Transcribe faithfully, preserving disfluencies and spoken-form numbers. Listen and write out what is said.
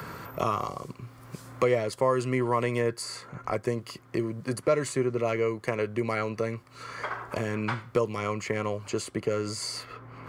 Um, but yeah, as far as me running it, I think it would, it's better suited that I go kind of do my own thing and build my own channel, just because